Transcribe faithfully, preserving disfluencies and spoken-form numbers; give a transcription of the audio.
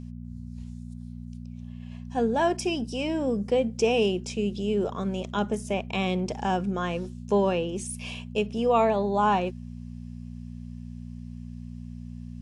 Hello to you. Good day to you on the opposite end of my voice. If you are alive,